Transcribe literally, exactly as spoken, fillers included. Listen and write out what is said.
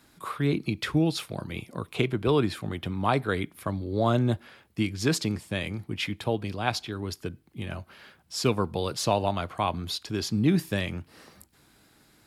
create any tools for me or capabilities for me to migrate from one, the existing thing, which you told me last year was the, you know, silver bullet, solve all my problems, to this new thing,